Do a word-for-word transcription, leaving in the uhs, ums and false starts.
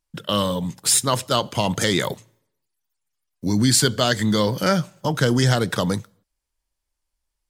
um, snuffed out Pompeo? Will we sit back and go, eh, okay, we had it coming?